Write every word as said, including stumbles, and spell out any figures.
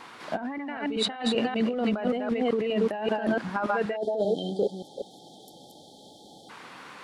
އަހަންނާ ފިށާގެ މިގުޅުން ބަދެހެވެ ކުރިއަށް ދާކަށް ހަވަދައިގައި އެނގެ